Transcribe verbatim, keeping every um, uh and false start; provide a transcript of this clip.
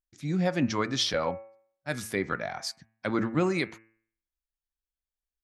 If you have enjoyed the show, I have a favor to ask. I would really appreciate